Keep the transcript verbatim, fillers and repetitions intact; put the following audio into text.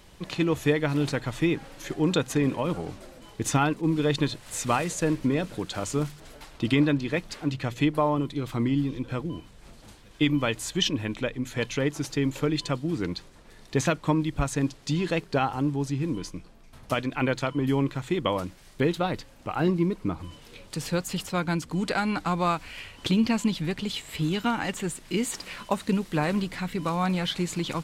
Ein Kilo fair gehandelter Kaffee für unter zehn Euro. Wir zahlen umgerechnet zwei Cent mehr pro Tasse. Die gehen dann direkt an die Kaffeebauern und ihre Familien in Peru. Eben weil Zwischenhändler im Fairtrade-System völlig tabu sind. Deshalb kommen die paar Cent direkt da an, wo sie hin müssen. Bei den anderthalb Millionen Kaffeebauern. Weltweit. Bei allen, die mitmachen. Das hört sich zwar ganz gut an, aber klingt das nicht wirklich fairer, als es ist? Oft genug bleiben die Kaffeebauern ja schließlich auf